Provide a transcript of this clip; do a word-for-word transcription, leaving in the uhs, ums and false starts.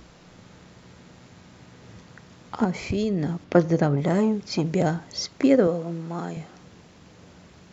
афина поздравляю тебя с первого мая